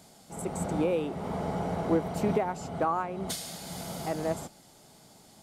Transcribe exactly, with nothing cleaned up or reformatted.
sixty-eight with two dash nine and an S